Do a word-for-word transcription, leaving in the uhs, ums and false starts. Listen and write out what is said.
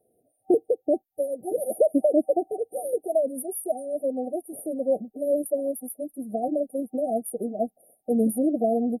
Genau, du sitzt ja auch in einem richtig schönen roten Kleid, das ist richtig weihnachtlich, ne, als du eben auch in den Wohnraum